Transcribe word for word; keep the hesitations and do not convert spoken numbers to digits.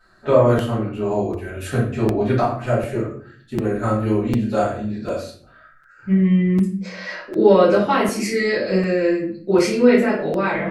段位上去之后，我觉得就就我就打不下去了，基本上就一直在一直在死。嗯，我的话其实呃，我是因为在国外，然后。